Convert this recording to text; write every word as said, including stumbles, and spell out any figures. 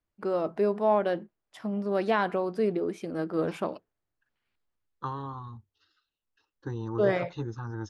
个 Billboard 称作亚洲最流行的歌手。哦，对，我觉得他对，配得上这个